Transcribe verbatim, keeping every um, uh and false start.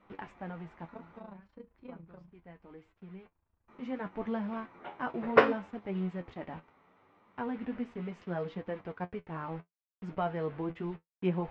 a stanoviska platnosti této listiny, žena podlehla a uvolila se peníze předat. Ale kdo by si myslel, že tento kapitál zbavil Bodžu jeho